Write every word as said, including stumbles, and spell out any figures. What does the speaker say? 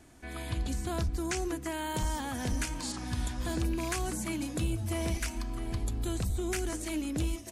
Y solo tú me das amor sin límite, dulzura sin límite.